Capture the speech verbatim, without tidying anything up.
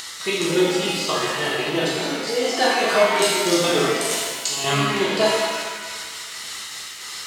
feeling motif started happening. You know, is that a combination of both? Um,